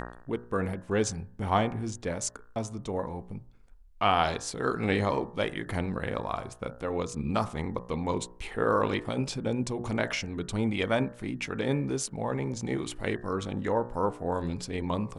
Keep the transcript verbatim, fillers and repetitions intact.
Whitburn had risen behind his desk as the door opened. "I certainly hope that you can realize that there was nothing but the most purely coincidental connection between the event featured in this morning's newspapers and your performance a month